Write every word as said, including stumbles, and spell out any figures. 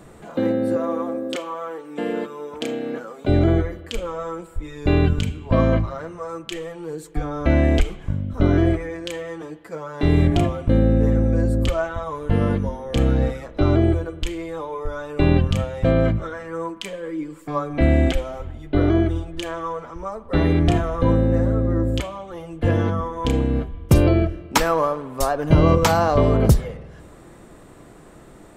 I dumped on you, now you're confused. While I'm up in the sky, higher than a kite, on a nimbus cloud. I'm alright, I'm gonna be alright, alright. I don't care, you fucked me up, you brought me down. I'm up right now, never falling down. Now I'm vibing hella loud.